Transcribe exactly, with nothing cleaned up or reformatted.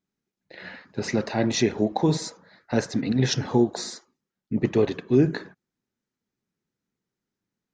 Das lateinische "hocus" heißt im Englischen "hoax" und bedeutet Ulk.